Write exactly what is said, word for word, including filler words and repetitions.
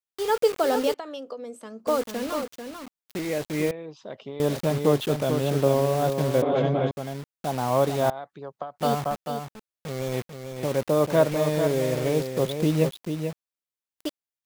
Imagino que en Colombia también comen sancocho, ¿no? ¿no? Sí, así es. Aquí el sancocho también lo hacen, le ponen, ponen zanahoria, apio, papa, papa eh, eh, sobre todo carne de res, costilla, costilla.